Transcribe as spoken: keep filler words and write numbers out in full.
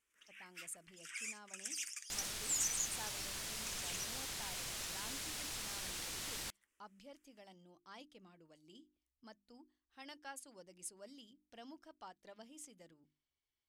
ಶಾಸಕಾಂಗ ಸಭೆಯ ಚುನಾವಣೆ ಮತ್ತು ಸಾವಿರದ ಒಂಬೈನೂರ ಮೂವತ್ತಾರರ ಪ್ರಾಂತೀಯ ಚುನಾವಣೆಗಳಿಗೆ ಅಭ್ಯರ್ಥಿಗಳನ್ನು ಆಯ್ಕೆ ಮಾಡುವಲ್ಲಿ ಮತ್ತು ಹಣಕಾಸು ಒದಗಿಸುವಲ್ಲಿ ಪ್ರಮುಖ ಪಾತ್ರ ವಹಿಸಿದರು.